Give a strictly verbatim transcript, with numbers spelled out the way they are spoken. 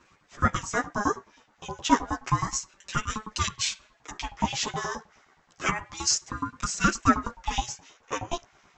For example, in chat workers can engage occupational therapists to assess their workplace and make